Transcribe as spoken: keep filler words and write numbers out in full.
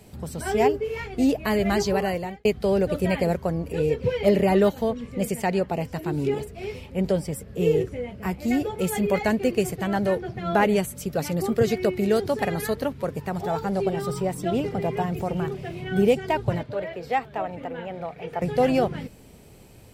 social y además llevar adelante todo lo que tiene que ver con eh, el realojo necesario para estas familias. Entonces, eh, aquí es importante que se están dando varias situaciones. Un proyecto piloto para nosotros porque estamos trabajando con la sociedad civil, contratada en forma directa, con actores que ya estaban interviniendo en el territorio.